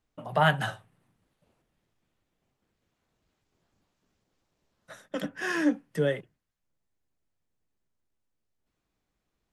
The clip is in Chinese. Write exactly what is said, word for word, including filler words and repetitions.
怎么办呢？对，